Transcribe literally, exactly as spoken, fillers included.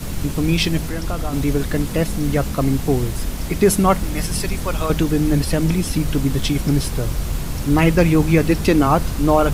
information if Priyanka Gandhi will contest in the upcoming polls. It is not necessary for her to win an assembly seat to be the Chief Minister. Neither Yogi Adityanath nor